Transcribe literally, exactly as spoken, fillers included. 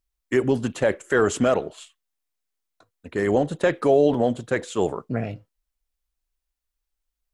it will detect ferrous metals. Okay, it won't detect gold, it won't detect silver. Right.